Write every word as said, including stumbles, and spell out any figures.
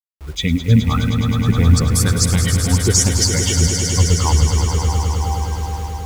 The Qing Empire depends on satisfaction or dissatisfaction of the common.